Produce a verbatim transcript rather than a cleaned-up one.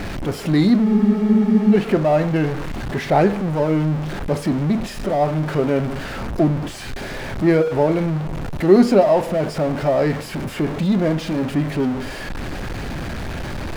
das Leben durch Gemeinde gestalten wollen, was sie mittragen können, und wir wollen größere Aufmerksamkeit für die Menschen entwickeln,